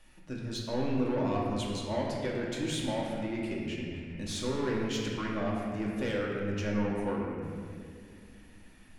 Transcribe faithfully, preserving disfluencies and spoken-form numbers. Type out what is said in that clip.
That his own little office was altogether too small for the occasion, and so arranged to bring off the affair in the general courtroom.